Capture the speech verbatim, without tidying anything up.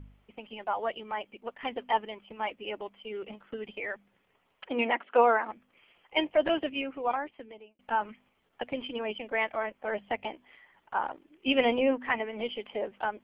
be thinking about what you might be, what kinds of evidence you might be able to include here in your next go around. And for those of you who are submitting um, a continuation grant or, or a second, um, even a new kind of initiative, um,